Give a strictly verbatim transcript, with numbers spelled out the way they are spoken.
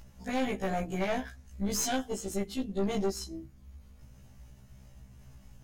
Père est à la guerre, Lucien fait ses études de médecine.